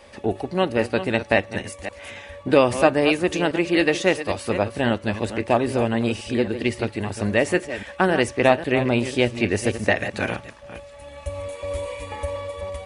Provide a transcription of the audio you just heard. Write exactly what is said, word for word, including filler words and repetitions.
ukupno dvesta petnaest. Do sada je izlečeno tri hiljade šesto osoba, trenutno je hospitalizovano njih hiljadu trista osamdeset, a na respiratorima ih je trideset devet.